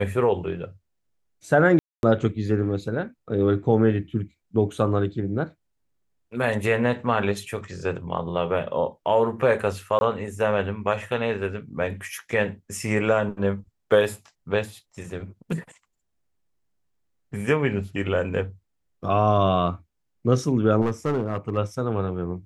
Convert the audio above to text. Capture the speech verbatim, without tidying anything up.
Meşhur olduydu. Sen hangi daha çok izledin mesela? Hani böyle komedi Türk doksanlar iki binler. Ben Cennet Mahallesi çok izledim vallahi. Ben o Avrupa Yakası falan izlemedim. Başka ne izledim? Ben küçükken Sihirli Annem, Best, Best dizim. İzliyor muydun Sihirli Annem? Aa, nasıl bir anlatsana, hatırlatsana bana bir hemen.